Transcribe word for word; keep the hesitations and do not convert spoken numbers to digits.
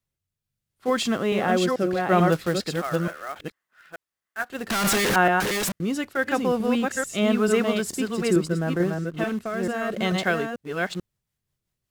Fortunately, yeah, I was sure hooked from the first guitar. After the concert, I asked music for a couple of weeks and was able to speak to two of the members, Kevin Farzad and Charlie Wheeler.